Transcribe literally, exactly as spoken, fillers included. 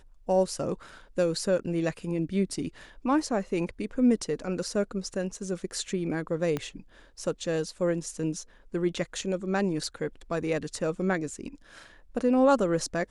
also, though certainly lacking in beauty, might, I think, be permitted under circumstances of extreme aggravation, such as, for instance, the rejection of a manuscript by the editor of a magazine. But in all other respects,